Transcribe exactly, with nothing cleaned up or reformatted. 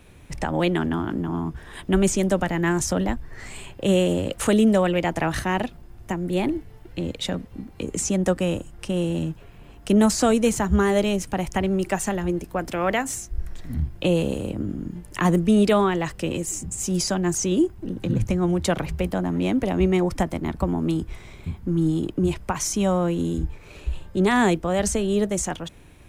está bueno, no, no, no me siento para nada sola. Eh, fue lindo volver a trabajar también. Eh, yo eh, siento que, que, que no soy de esas madres para estar en mi casa las veinticuatro horas. Eh, admiro a las que es, sí son así, les tengo mucho respeto también, pero a mí me gusta tener como mi, mi, mi espacio y, y nada, y poder seguir desarrollando.